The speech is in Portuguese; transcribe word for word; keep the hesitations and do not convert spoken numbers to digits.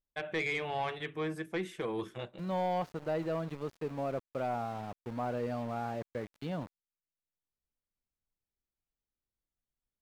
Já peguei um ônibus e foi show. Nossa, daí da onde você mora pra o Maranhão lá é pertinho?